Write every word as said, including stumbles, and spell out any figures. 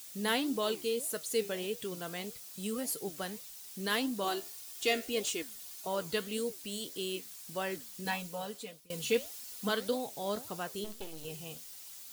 Nine ball के सबसे बड़े tournament US open, nine ball championship और W P a world nine ball championship मर्दों और खवातीन के लिए हैं।